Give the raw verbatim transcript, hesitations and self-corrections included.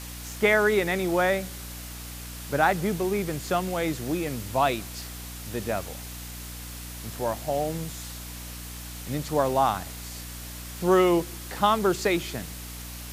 scary in any way, but I do believe in some ways we invite the devil into our homes and into our lives through conversation,